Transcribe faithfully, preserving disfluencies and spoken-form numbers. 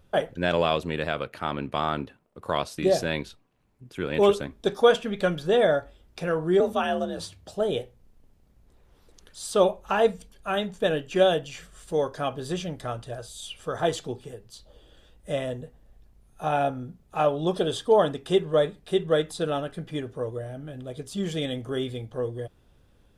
Right. And that allows me to have a common bond across these yeah. things. It's really interesting. Well, the question becomes there, can a real violinist play it? So I've, I've been a judge for composition contests for high school kids. And um, I'll look at a score and the kid, write, kid writes it on a computer program. And like it's usually an engraving program.